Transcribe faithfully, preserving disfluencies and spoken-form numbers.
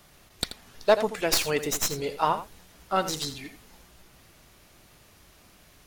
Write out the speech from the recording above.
La population est estimée à individus.